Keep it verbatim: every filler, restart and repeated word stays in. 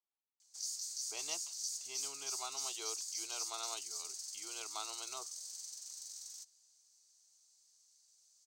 Bennett tiene un hermano mayor y una hermana mayor y un hermano menor.